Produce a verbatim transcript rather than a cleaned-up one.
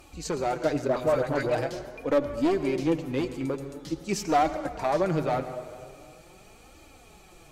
इक्कीस हजार का इजाफा रखा गया है और अब ये वेरिएंट नई कीमत इक्कीस लाख अट्ठावन हजार